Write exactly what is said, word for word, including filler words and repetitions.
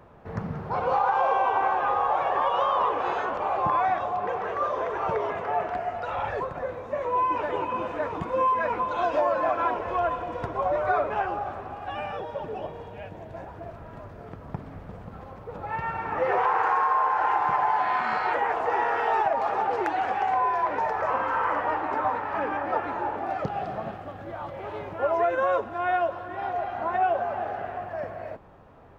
Niall! Niall!